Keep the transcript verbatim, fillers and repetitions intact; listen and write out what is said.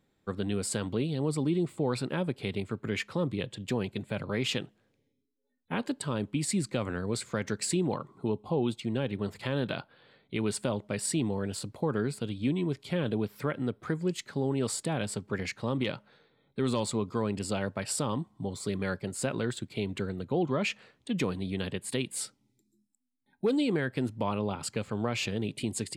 of the new assembly and was a leading force in advocating for British Columbia to join Confederation. At the time, B C's governor was Frederick Seymour, who opposed uniting with Canada. It was felt by Seymour and his supporters that a union with Canada would threaten the privileged colonial status of British Columbia. There was also a growing desire by some, mostly American settlers who came during the gold rush, to join the United States. When the Americans bought Alaska from Russia in eighteen sixty-five,